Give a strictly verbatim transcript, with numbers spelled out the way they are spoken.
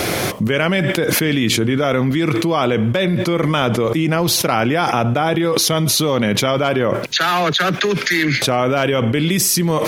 Veramente felice di dare un virtuale bentornato in Australia a Dario Sansone. Ciao Dario. Ciao, ciao a tutti. Ciao Dario, bellissimo